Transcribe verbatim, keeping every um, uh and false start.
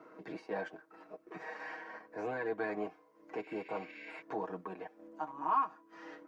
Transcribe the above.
и присяжных. Знали бы они, какие там споры были. Ага.